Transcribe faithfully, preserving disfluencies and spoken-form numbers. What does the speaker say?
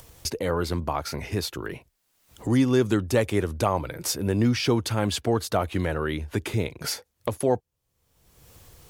eras in boxing history. Relive their decade of dominance in the new Showtime sports documentary, The Kings, a four